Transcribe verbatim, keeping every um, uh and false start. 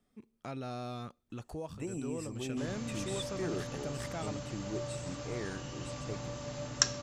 על הלקוח הגדול המשלם שהוא עושה את המחקר.